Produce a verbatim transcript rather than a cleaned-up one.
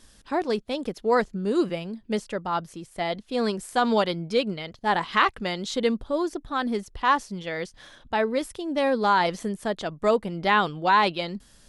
"Hardly think it's worth moving," Mister Bobbsey said, feeling somewhat indignant that a hackman should impose upon his passengers by risking their lives in such a broken-down wagon.